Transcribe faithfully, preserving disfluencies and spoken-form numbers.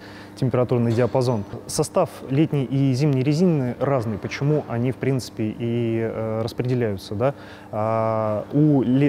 температурный диапазон. Состав летней и зимней резины разный, почему они, в принципе, и э, распределяются. Да? А у